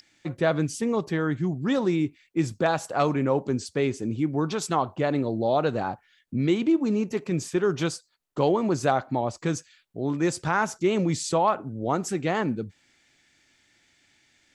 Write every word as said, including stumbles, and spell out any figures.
Devin Singletary, who really is best out in open space, and he we're just not getting a lot of that. Maybe we need to consider just going with Zach Moss, because this past game we saw it once again. The